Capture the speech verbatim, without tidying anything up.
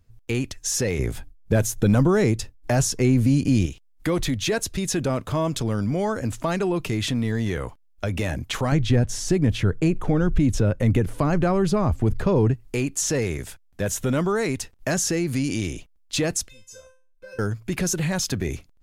eight save. That's the number eight, S A V E. Go to jets pizza dot com to learn more and find a location near you. Again, try Jet's signature eight-corner pizza and get five dollars off with code eight save. That's the number eight, S A V E. Jet's Pizza. Better because it has to be.